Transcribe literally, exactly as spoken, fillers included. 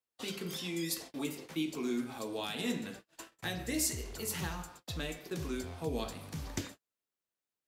be confused with the Blue Hawaiian. And this is how to make the Blue Hawaiian.